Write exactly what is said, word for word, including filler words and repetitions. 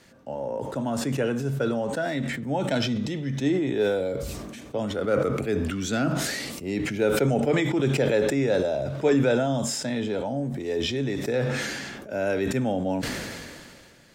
On a commencé Caradis, ça fait longtemps. Et puis moi, quand j'ai débuté, euh, je pense que j'avais à peu près douze ans. Et puis j'avais fait mon premier cours de karaté à la Polyvalente Saint-Jérôme. Puis Gilles était, euh, avait été mon... mon